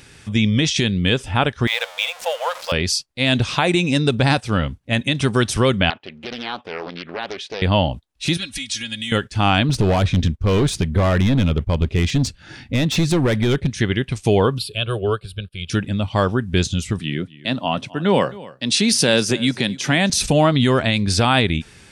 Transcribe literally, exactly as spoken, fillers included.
the mission myth, how to create a meaningful workplace, and hiding in the bathroom, an introvert's roadmap to getting out there when you'd rather stay home. She's been featured in the New York Times, the Washington Post, the Guardian, and other publications, and she's a regular contributor to Forbes, and her work has been featured in the Harvard Business Review and Entrepreneur. And she says that you can transform your anxiety